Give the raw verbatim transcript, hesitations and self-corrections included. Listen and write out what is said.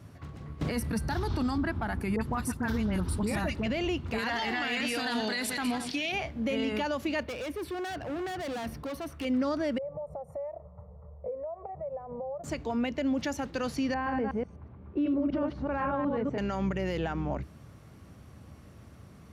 es prestarme tu nombre para que yo pueda sacar dinero. O sea, qué delicado, era, era eso, eran préstamos. Qué delicado, eh, fíjate, esa es una, una de las cosas que no debemos hacer. En nombre del amor se cometen muchas atrocidades y muchos fraudes en nombre del amor.